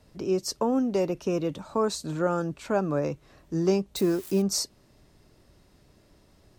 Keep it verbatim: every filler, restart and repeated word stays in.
its own dedicated horse-drawn tramway linked to Ince